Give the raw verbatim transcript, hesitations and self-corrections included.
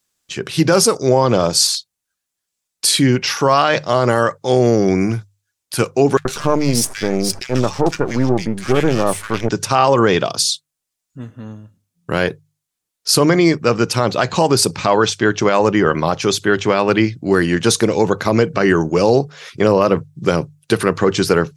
He doesn't want us to try on our own to overcome these things in the hope that we will be good enough for him to tolerate us. Mm-hmm. Right? So many of the times, I call this a power spirituality or a macho spirituality, where you're just going to overcome it by your will. You know, a lot of the different approaches that are